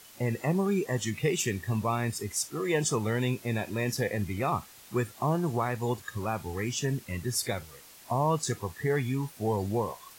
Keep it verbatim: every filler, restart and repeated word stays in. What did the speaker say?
And Emory Education combines experiential learning in Atlanta and beyond with unrivaled collaboration and discovery, all to prepare you for a world